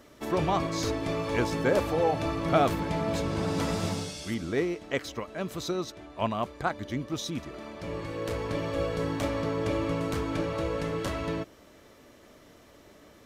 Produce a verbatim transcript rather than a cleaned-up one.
from us is therefore perfect. We lay extra emphasis on our packaging procedure.